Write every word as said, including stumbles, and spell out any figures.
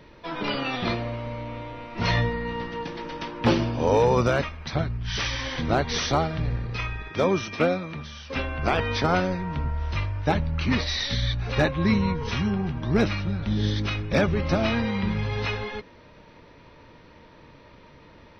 Oh, that touch, that sigh, those bells, that chime, that kiss that leaves you breathless every time.